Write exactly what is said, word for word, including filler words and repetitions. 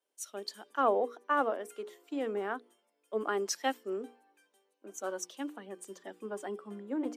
heute auch, aber es geht vielmehr um ein Treffen, und zwar das Kämpferherzen-Treffen, was ein Community